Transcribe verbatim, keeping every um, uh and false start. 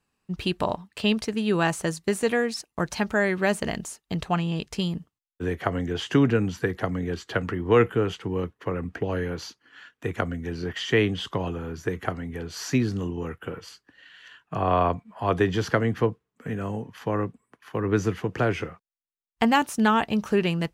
people came to the U S as visitors or temporary residents in twenty eighteen. They're coming as students, they're coming as temporary workers to work for employers, they're coming as exchange scholars, they're coming as seasonal workers, uh, or they're just coming for, you know, for a, for a visit for pleasure. And that's not including the